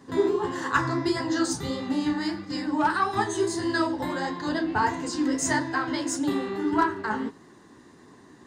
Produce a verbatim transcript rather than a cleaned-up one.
I could be and just be me with you. I want you to know all that good and bad, cause you accept that makes me who I am.